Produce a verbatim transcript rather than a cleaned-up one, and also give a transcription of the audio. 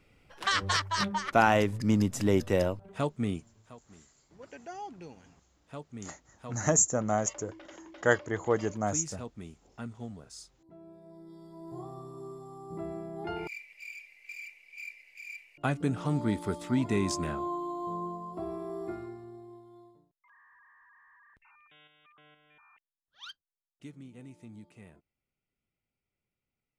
Five minutes later. Help me. Help me. What the dog doing? Help me. Help me. Настя, Настя. Как приходит Настя? Please help me. I'm homeless. I've been hungry for three days now. Give me anything you can.